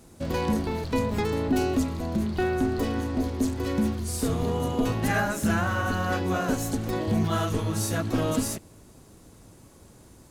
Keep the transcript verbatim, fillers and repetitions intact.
Sobre as águas, uma luz se aproxima.